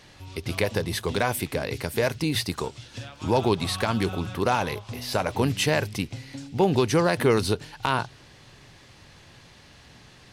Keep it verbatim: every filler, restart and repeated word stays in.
etichetta discografica e caffè artistico, luogo di scambio culturale e sala concerti, Bongo Joe Records ha